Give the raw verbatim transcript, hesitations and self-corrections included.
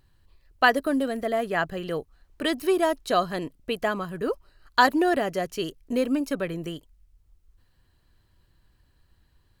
పదకొండు వందల యాభైలో పృథ్వీరాజ్ చౌహాన్ పితామహుడు అర్నోరాజాచే నిర్మించబడింది.